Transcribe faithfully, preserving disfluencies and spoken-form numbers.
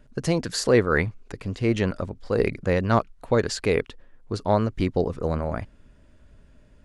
The taint of slavery, the contagion of a plague they had not quite escaped, was on the people of Illinois.